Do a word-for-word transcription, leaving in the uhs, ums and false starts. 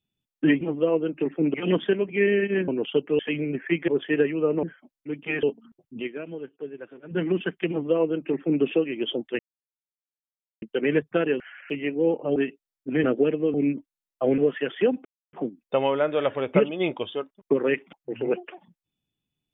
Y hemos dado dentro del fondo. Yo no sé lo que nosotros significa recibir ayuda o no. Lo que llegamos después de las grandes luces que hemos dado dentro del fondo Soque, que son treinta mil hectáreas, que llegó a un acuerdo, un, a una negociación. Estamos hablando de la forestal Mininco, ¿cierto? Correcto, por supuesto.